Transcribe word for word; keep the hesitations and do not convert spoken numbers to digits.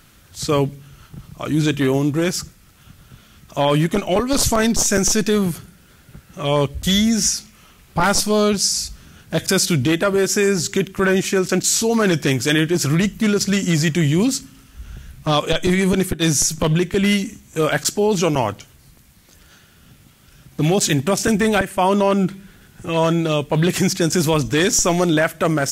So uh, use at your own risk. Uh, you can always find sensitive uh, keys, passwords, access to databases, Git credentials, and so many things. And it is ridiculously easy to use, uh, even if it is publicly uh, exposed or not. The most interesting thing I found on, on uh, public instances was this. Someone left a message